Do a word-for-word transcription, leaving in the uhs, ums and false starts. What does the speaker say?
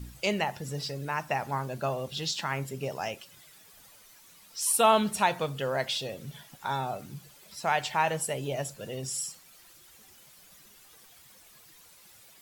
in that position not that long ago of just trying to get like some type of direction. Um, so I try to say yes, but it's,